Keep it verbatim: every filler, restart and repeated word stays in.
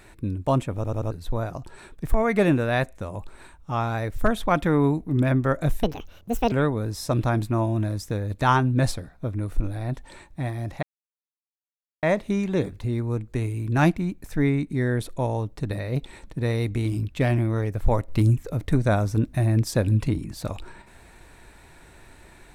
and a bunch of others as well. Before we get into that, though, I first want to remember a fiddler. This fiddler was sometimes known as the Don Messer of Newfoundland, and had he lived, he would be ninety-three years old today, today being January the fourteenth of two thousand seventeen. So